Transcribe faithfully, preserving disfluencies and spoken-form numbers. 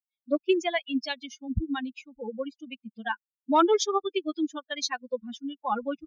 দক্ষিণ জেলা ইনচার্জ শম্ভু মানিক সহ বরিষ্ঠ ব্যক্তিত্বরা। মন্ডল সভাপতি গৌতম সরকারের স্বাগত ভাষণের পর বৈঠক